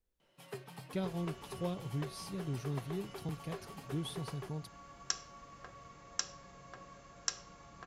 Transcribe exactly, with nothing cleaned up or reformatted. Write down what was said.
quarante-trois rue Sire de Joinville, trente-quatre, deux cent cinquante.